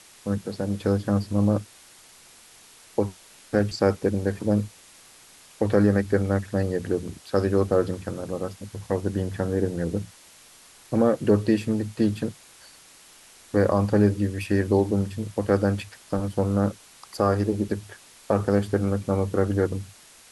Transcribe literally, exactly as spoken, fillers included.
Sonuçta sen bir çalışansın ama otel saatlerinde falan otel yemeklerinden falan yiyebiliyordum. Sadece o tarz imkanlar var aslında. Çok fazla bir imkan verilmiyordu. Ama dörtte işim bittiği için ve Antalya gibi bir şehirde olduğum için otelden çıktıktan sonra sahile gidip arkadaşlarımla falan oturabiliyordum.